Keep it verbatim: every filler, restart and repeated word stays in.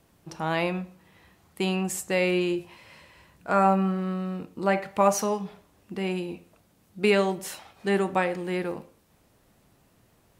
Time, things they um, like a puzzle, they build little by little.